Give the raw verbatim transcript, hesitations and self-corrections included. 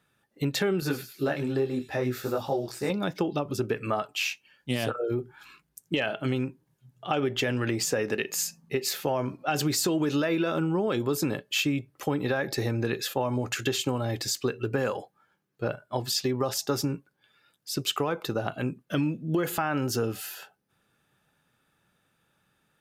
In terms of letting Lily pay for the whole thing, I thought that was a bit much. Yeah. So, yeah, I mean, I would generally say that it's it's far, as we saw with Layla and Roy, wasn't it? She pointed out to him that it's far more traditional now to split the bill. But obviously Russ doesn't subscribe to that. And and we're fans of